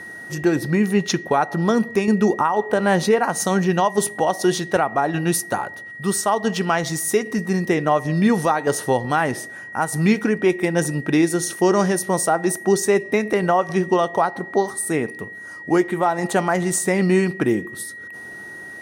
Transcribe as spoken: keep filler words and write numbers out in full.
de dois mil e vinte e quatro, mantendo alta na geração de novos postos de trabalho no estado. Do saldo de mais de cento e trinta e nove mil vagas formais, as micro e pequenas empresas foram responsáveis por setenta e nove vírgula quatro por cento, o equivalente a mais de cem mil empregos.